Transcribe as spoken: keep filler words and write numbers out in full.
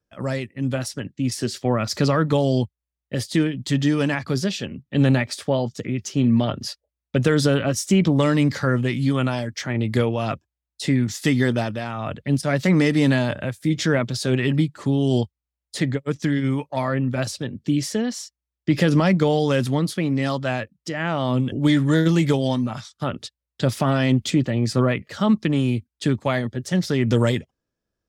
right investment thesis for us, because our goal is to to do an acquisition in the next twelve to eighteen months. But there's a, a steep learning curve that you and I are trying to go up to figure that out. And so I think maybe in a, a future episode, it'd be cool to go through our investment thesis, because my goal is once we nail that down, we really go on the hunt to find two things: the right company to acquire and potentially the right